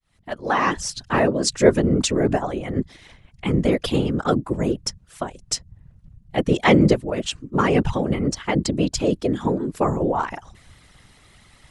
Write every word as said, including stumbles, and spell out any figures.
At last I was driven to rebellion, and there came a great fight, at the end of which my opponent had to be taken home for a while.